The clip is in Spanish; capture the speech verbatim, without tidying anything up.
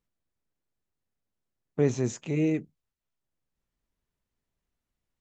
Pues es que